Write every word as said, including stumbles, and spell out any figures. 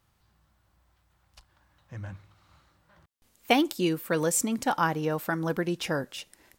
Amen. Thank you for listening to audio from Liberty Church.